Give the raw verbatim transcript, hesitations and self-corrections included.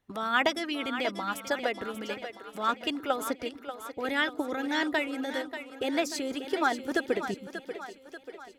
വാടക വീടിന്റെ master ബെഡ്റൂമിലെ walk-in ക്ലോസറ്റിൽ ഒരാൾക്ക് ഉറങ്ങാൻ കഴിയുന്നത് എന്നെ ശരിക്കും അത്ഭുതപ്പെടുത്തി.